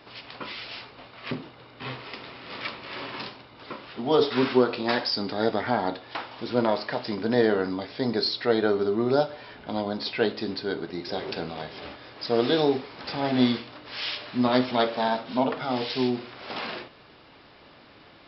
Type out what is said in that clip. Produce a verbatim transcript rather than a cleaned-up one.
The worst woodworking accident I ever had was when I was cutting veneer and my fingers strayed over the ruler and I went straight into it with the X-Acto knife. So a little tiny knife like that, not a power tool,